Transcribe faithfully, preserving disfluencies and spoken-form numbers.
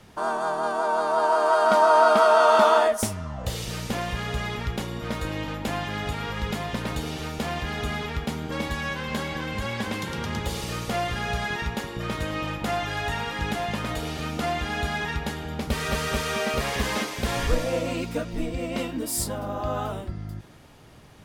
Wake up in the sun.